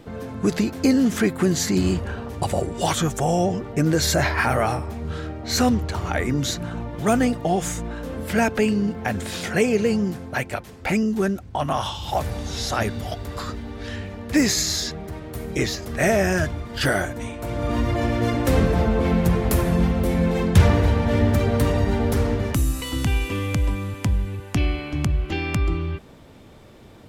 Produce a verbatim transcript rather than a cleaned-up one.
With the infrequency of a waterfall in the Sahara, sometimes running off, flapping and flailing like a penguin on a hot sidewalk. This is their journey.